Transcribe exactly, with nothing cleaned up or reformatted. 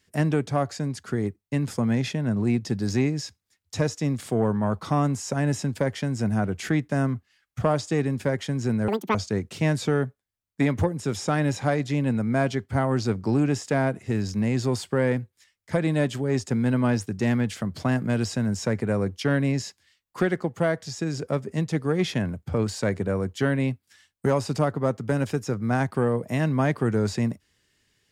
Endotoxins create inflammation and lead to disease. Testing for Marcon sinus infections and how to treat them. Prostate infections and their prostate cancer. The importance of sinus hygiene and the magic powers of Glutastat, his nasal spray. Cutting-edge ways to minimize the damage from plant medicine and psychedelic journeys. Critical practices of integration post-psychedelic journey. We also talk about the benefits of macro and microdosing.